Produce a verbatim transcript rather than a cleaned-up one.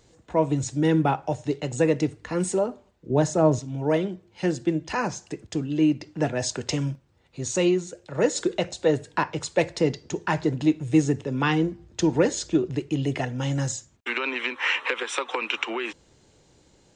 Province member of the Executive Council, Wessels Mureng, has been tasked to lead the rescue team. He says rescue experts are expected to urgently visit the mine to rescue the illegal miners. We don't even have a second to waste.